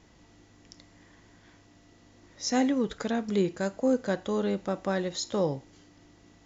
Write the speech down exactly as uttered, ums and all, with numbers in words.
салют корабли какой которые попали в стол